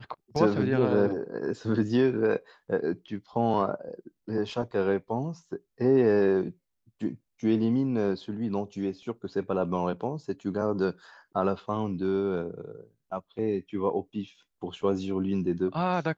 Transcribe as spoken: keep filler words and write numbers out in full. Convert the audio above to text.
Quoi, Ça ça veut veut dire dire, euh, euh, ça veut dire euh, euh, tu prends euh, chaque réponse et euh, tu, tu élimines euh, celui dont tu es sûr que c'est pas la bonne réponse et tu gardes à la fin de... euh, après, tu vas au pif pour choisir l'une des deux. Ah,